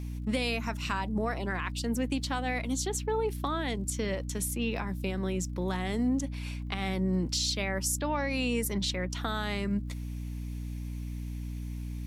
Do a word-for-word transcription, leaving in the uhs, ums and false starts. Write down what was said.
they have had more interactions with each other. And it's just really fun to, to see our families blend and share stories and share time.